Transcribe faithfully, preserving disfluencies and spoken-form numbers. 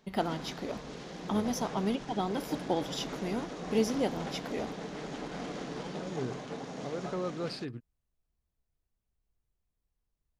Amerika'dan çıkıyor. Ama mesela Amerika'dan da futbolcu çıkmıyor. Brezilya'dan çıkıyor. Yani Amerikalılar biraz şey